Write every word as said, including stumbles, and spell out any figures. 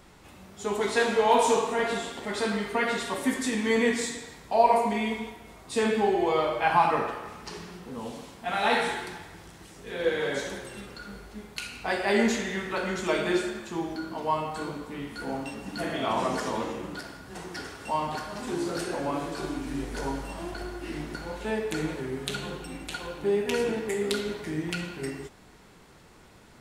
So for example, you also practice, for example, you practice for fifteen minutes, all of me, tempo uh, one hundred, you know. And I like, uh, I, I usually use, use like this, two, one, two, three, four, maybe loud, I'm sorry. One, two, three, one, two, three, four.